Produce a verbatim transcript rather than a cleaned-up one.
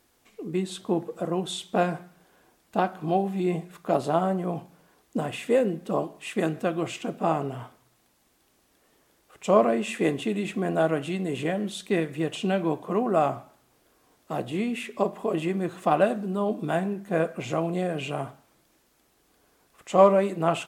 Biskup Ruspe tak mówi w kazaniu na święto świętego Szczepana. Wczoraj święciliśmy narodziny ziemskie wiecznego króla, a dziś obchodzimy chwalebną mękę żołnierza. Wczoraj nasz